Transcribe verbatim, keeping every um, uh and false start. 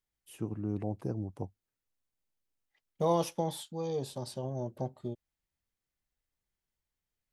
sur le long terme ou pas? Non, je pense, ouais, sincèrement, en tant que